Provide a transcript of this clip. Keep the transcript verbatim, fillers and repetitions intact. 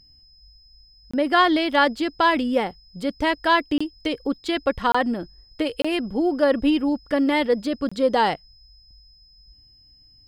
मेघालय राज्य प्हाड़ी ऐ जित्थै घाटी ते उच्चे पठार न, ते एह् भूगर्भी रूप कन्नै रज्जे पुज्जे दा ऐ।